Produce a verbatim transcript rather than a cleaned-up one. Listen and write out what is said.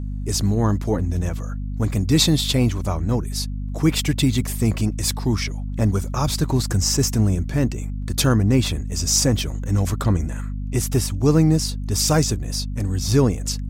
is more important than ever. When conditions change without notice, quick strategic thinking is crucial, and with obstacles consistently impending, determination is essential in overcoming them. It's this willingness, decisiveness, and resilience